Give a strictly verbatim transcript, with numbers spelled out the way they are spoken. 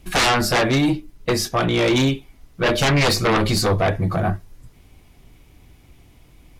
فرانسوی، اسپانیایی و کمی اسلواکی صحبت میکنم.